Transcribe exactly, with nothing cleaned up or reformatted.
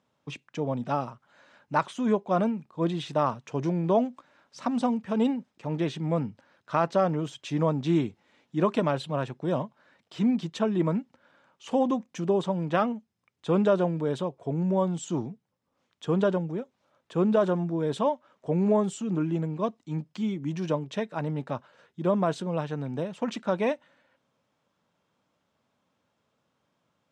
오십조 원이다. 낙수 효과는 거짓이다. 조중동 삼성편인 경제신문 가짜뉴스 진원지 이렇게 말씀을 하셨고요. 김기철님은 소득 주도 성장 전자정부에서 공무원 수 전자정부요? 전자정부에서 공무원 수 늘리는 것 인기 위주 정책 아닙니까? 이런 말씀을 하셨는데 솔직하게